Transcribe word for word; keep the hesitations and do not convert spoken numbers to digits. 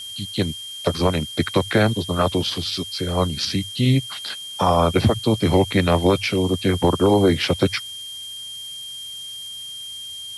tím takzvaným TikTokem, to znamená tou sociální sítí, a de facto ty holky navlečou do těch bordelových šatečků